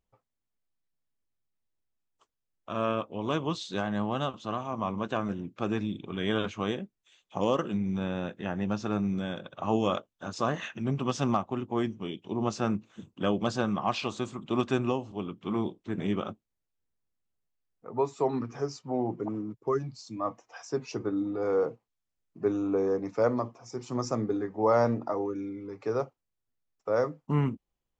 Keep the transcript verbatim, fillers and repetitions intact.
آآ والله بُص، يعني هو أنا بصراحة معلوماتي عن البادل قليلة شوية، حوار إن يعني مثلًا هو صحيح إن أنتم مثلًا مع كل point بتقولوا مثلًا لو مثلًا عشرة صفر بتقولوا ten love والّا بتقولوا ten إيه بقى؟ بص، هم بتحسبوا بالبوينتس، ما بتتحسبش بال بال يعني فاهم، ما بتتحسبش مثلا بالاجوان او ال- كده، فاهم. إمم.